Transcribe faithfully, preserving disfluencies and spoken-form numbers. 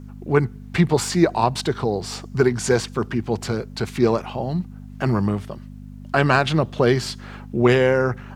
when people see obstacles that exist for people to, to feel at home and remove them. I imagine a place where